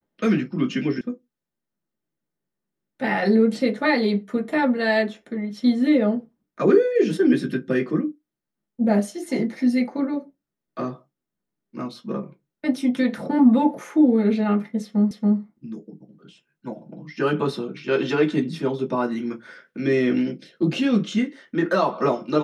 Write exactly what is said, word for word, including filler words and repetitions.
Ah, mais du coup, l'autre chez moi, je l'ai pas. Bah, l'eau de chez toi, elle est potable, là, tu peux l'utiliser, hein. Ah oui, oui, oui, je sais, mais c'est peut-être pas écolo. Bah si, c'est plus écolo. Ah, mince, bah. En fait, tu te trompes beaucoup, euh, j'ai l'impression. Non, non, bah, c'est- non, non, je dirais pas ça. Je dirais, je dirais qu'il y a une différence de paradigme. Mais, hum, ok, ok. Mais alors, alors,